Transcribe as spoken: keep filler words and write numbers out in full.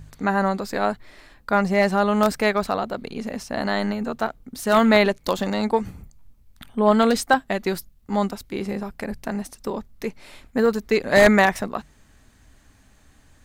Mähän on tosiaan kans jeesaillut noissa Kekosalata-biiseissä ja näin, niin tota, se on meille tosi niinku luonnollista, että just montas biisiä Sakke nyt tänne se tuotti. Me tuotettiin, emme jaksa